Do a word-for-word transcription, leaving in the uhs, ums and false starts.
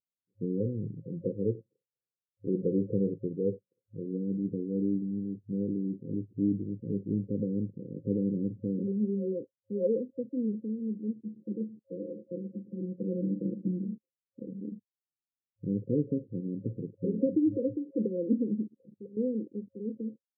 حرفيا انتهرت، والبريد كان ركوزات ويقعدوا يدوروا يمين وشمال ويسألوا كود ومش عارف ايه. طبعا طبعا عارفة هو هو ايه اساسا ان كمان البنك اشترت ثلاثة كلمات غير متعرفين. أنا مش عايز أفهم، هي انتشرت الكاتب في أساس كده يعني هي الإنترنت